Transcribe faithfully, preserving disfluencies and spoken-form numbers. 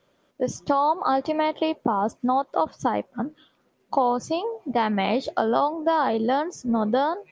The storm ultimately passed north of Saipan, causing damage along the island's northern